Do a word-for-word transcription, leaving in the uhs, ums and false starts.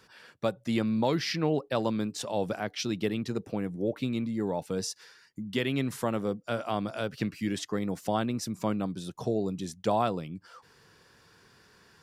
But the emotional element of actually getting to the point of walking into your office, getting in front of a, a, um, a computer screen or finding some phone numbers to call and just dialing